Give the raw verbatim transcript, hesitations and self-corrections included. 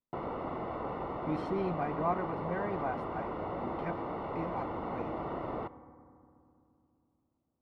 You see, my daughter was merry last night. We kept it up late.